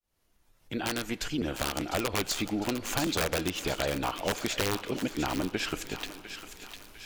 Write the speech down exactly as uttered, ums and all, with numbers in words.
In einer Vitrine waren alle Holzfiguren fein säuberlich der Reihe nach aufgestellt und mit Namen beschriftet.